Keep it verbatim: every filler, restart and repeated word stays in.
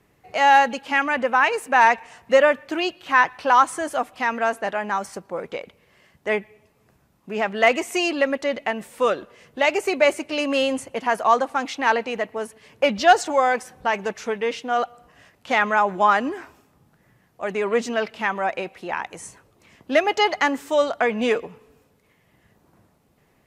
uh, the camera device back, there are three classes of cameras that are now supported. There, we have legacy, limited, and full. Legacy basically means it has all the functionality that was, it just works like the traditional camera one or the original camera A P Is. Limited and full are new.